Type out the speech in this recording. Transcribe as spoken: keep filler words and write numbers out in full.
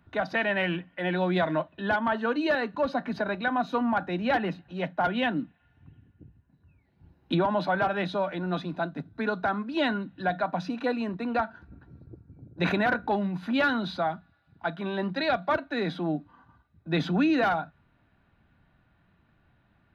que hacer en el, en el gobierno. La mayoría de cosas que se reclaman son materiales y está bien. Y vamos a hablar de eso en unos instantes. Pero también la capacidad que alguien tenga de generar confianza a quien le entrega parte de su, de su vida,